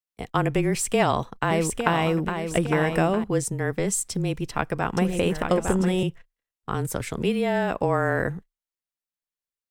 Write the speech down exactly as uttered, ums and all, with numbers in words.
on a bigger scale. I, scale. I, I a year ago was nervous to maybe talk about my faith openly on social media or